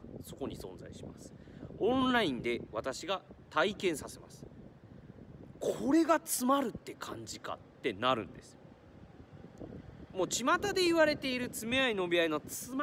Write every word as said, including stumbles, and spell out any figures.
そこに存在します。オンラインで私が体験させます。これが詰まるって感じかってなるんです。もう巷で言われている詰め合い伸び合いの詰ま